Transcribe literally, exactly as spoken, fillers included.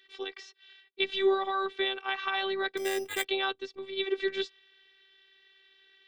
flicks. If you are a horror fan, I highly recommend checking out this movie, even if you're just